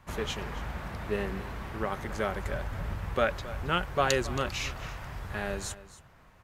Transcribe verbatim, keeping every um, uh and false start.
efficient than Rock Exotica, but not by as much as